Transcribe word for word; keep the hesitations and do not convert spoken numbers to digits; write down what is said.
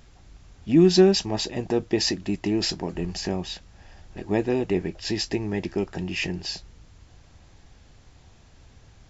users must enter basic details about themselves, like whether they have existing medical conditions.